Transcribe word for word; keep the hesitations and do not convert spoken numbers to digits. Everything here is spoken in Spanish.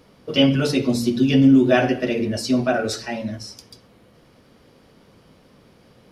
Los templos que constituyen un lugar de peregrinación para los jainas.